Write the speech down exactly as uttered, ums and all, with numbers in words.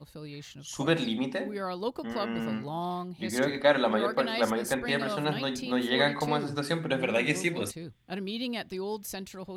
affiliation. Súper límite. We are a local club mm. with a long history. Yo creo que, claro, la mayor, la mayor cantidad de personas no, no llegan como a esa situación, pero es verdad que sí, pues. At a meeting at the old Central